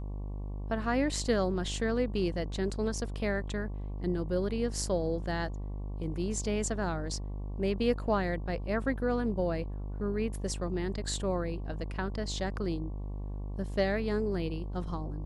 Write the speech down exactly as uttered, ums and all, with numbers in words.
But higher still must surely be that gentleness of character and nobility of soul that, in these days of ours, may be acquired by every girl and boy who reads this romantic story of the Countess Jacqueline, the fair young lady of Holland.